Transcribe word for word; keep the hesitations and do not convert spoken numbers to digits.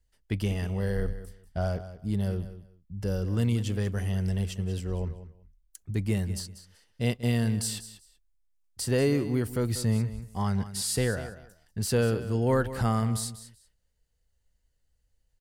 began, where, uh, you know, the lineage of Abraham, the nation of Israel, begins. And, and today we are focusing on Sarah. And so the Lord comes